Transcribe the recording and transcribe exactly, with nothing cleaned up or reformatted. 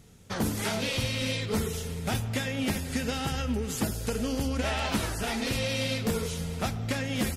Amigos, a quem é que damos a ternura? Amigos, a quem é